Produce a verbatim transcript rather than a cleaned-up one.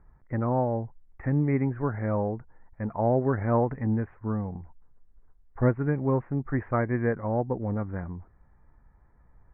In all, ten meetings were held, and all were held in this room. President Wilson presided at all but one of them.